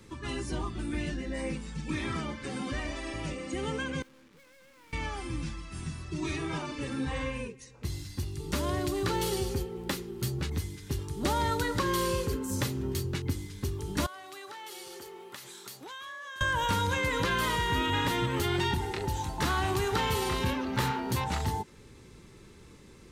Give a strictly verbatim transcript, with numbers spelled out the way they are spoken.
It's open really late. We're open late. Till eleven a m We're open late. Why are we waiting? Why are we waiting? Why are we waiting? Why are we waiting? Why are we waiting?